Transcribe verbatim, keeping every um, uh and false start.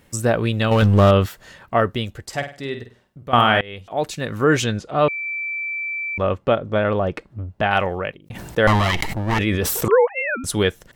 that we know and love are being protected by alternate versions of love, but they're like battle ready. They're like ready to throw with